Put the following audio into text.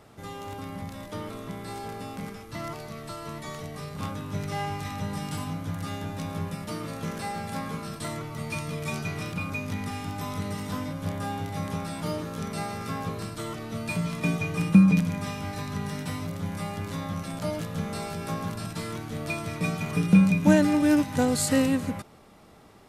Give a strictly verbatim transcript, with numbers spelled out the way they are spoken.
When wilt thou save the